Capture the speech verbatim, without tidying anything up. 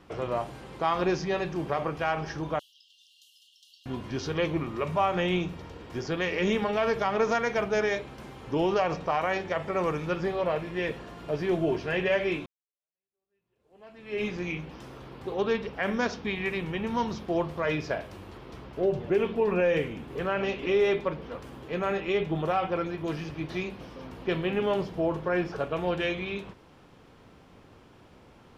कांग्रेसियों ने झूठा प्रचार शुरू कर, जिसले लब्भा नहीं, जिसले यही मंगा तो कांग्रेस वाले करते रहे। दो हज़ार सतारह कैप्टन अमरिंदर सिंह और आज जे असी वो घोषणा ही रह गई, उन्होंने भी यही सी। तो वो M S P G minimum support price है वो बिल्कुल रहेगी। इन्होंने ये इन्होंने ये गुमराह करने की कोशिश की थी कि मिनिमम सपोर्ट प्राइस खत्म हो जाएगी।